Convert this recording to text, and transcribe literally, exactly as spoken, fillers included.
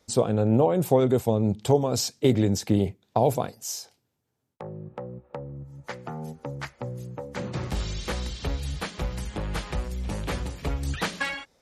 zu einer neuen Folge von Thomas Eglinski auf eins.